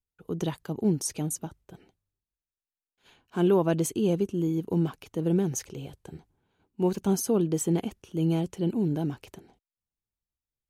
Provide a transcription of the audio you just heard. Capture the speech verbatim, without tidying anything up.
och drack av ondskans vatten. Han lovades evigt liv och makt över mänskligheten, mot att han sålde sina ättlingar till den onda makten.